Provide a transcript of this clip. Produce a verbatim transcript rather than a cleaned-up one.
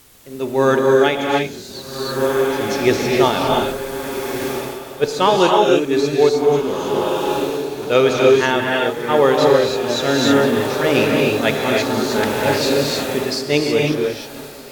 in the word righteous, since he is a child. But solid food is for the world, for those who have their powers discerned and trained by constant practice to distinguish